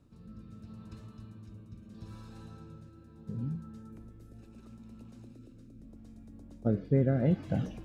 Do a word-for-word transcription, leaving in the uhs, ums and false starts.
¿Cuál será esta?